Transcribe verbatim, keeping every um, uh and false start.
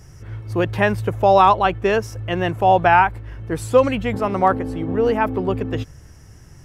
So it tends to fall out like this and then fall back. There's so many jigs on the market, so you really have to look at the